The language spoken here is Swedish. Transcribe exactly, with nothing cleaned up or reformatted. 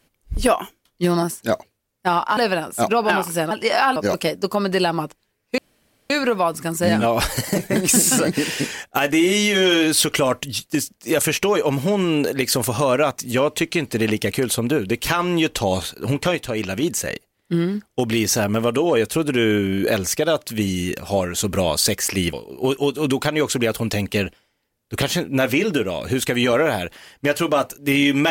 Ja. Jonas? Ja. Ja, alla är överens. Ja. Robban ja. måste säga något. Ja. Okej, okay, då kommer dilemmat. Hur, hur och vad ska han säga? Ja, ja, det är ju såklart, jag förstår ju om hon liksom får höra att jag tycker inte det är lika kul som du. Det kan ju ta, hon kan ju ta illa vid sig. Mm. Och bli så här, men vadå? Jag trodde du älskade att vi har så bra sexliv. Och, och, och då kan det ju också bli att hon tänker, då kanske, när vill du då? Hur ska vi göra det här? Men jag tror bara att det är ju